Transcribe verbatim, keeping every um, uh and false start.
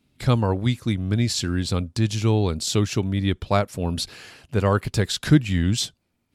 become our weekly mini-series on digital and social media platforms that architects could use